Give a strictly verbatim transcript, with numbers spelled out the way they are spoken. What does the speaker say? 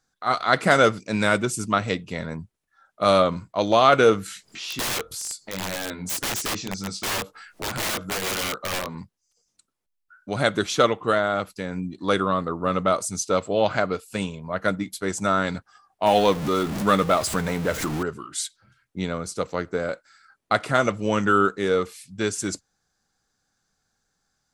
I, I kind of, and now this is my headcanon. Um, a lot of ships and space stations and stuff will have their um, will have their shuttlecraft, and later on their runabouts and stuff will all have a theme. Like on Deep Space Nine, all of the runabouts were named after rivers, you know, and stuff like that. I kind of wonder if this is